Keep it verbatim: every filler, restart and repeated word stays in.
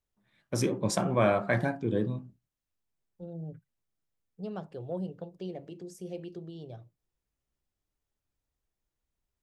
Các dữ liệu có sẵn và khai thác từ đấy thôi. Ừ. Nhưng mà kiểu mô hình công ty là bê hai xê hay bê hai bê nhỉ?